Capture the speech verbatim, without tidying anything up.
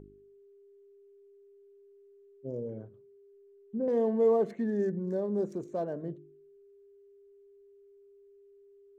É. Não, eu acho que não necessariamente